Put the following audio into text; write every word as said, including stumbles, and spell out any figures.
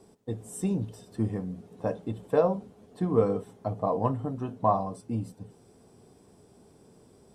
It seemed to him that it fell to Earth about one hundred miles east.